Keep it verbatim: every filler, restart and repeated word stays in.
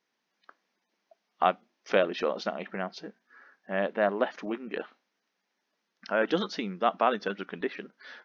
I'm fairly sure that's not how you pronounce it. Uh, their left winger uh, doesn't seem that bad in terms of condition.